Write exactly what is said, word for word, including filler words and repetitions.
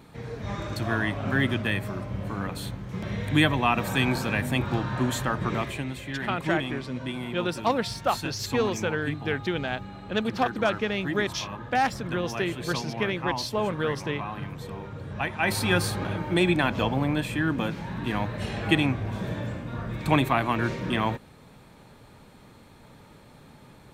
It's a very, very good day for, for us. We have a lot of things that I think will boost our production this year, contractors and being able you know, there's other stuff, there's skills so that are they're doing that. And then we talked about getting rich fast in real estate versus getting rich slow in real estate. Volume. So I, I see us maybe not doubling this year, but you know, getting twenty-five hundred, you know.